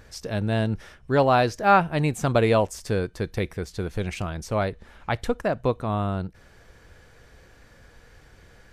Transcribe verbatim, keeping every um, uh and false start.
and then realized, ah, I need somebody else to to take this to the finish line. So I, I took that book on